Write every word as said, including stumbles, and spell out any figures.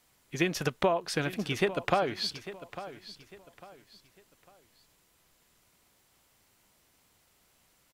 He's into the box, and I think he's hit the post. He's hit the post. He's hit the post.